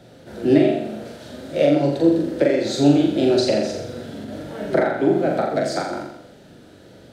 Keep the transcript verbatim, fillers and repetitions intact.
nem é tudo presume inocência. Praduga está conversando.